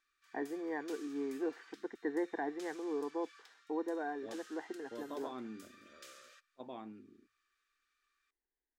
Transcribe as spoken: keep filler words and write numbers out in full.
عايزين يعملوا في شباك التذاكر، عايزين يعملوا ايرادات. هو ده بقى الهدف الوحيد من الافلام. طبعا طبعا